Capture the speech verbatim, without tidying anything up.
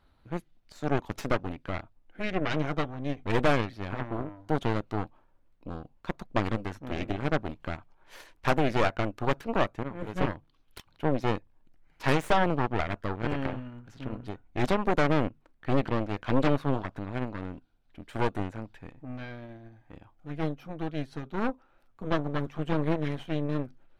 횟수를 거치다 보니까 회의를 많이 하다 보니 매달 이제 하고 어. 또 저희가 또 뭐 카톡방 이런 데서 또 네. 얘기를 하다 보니까 다들 이제 약간 도가 튼 것 같아요. 그래서 좀 이제 잘 싸우는 법을 알았다고 해야 될까요? 음. 그래서 좀 음. 이제 예전보다는 괜히 그런 게 감정 소모 같은 거 하는 거는 좀 줄어든 상태예요. 네. 의견 충돌이 있어도 금방금방 조정해낼 수 있는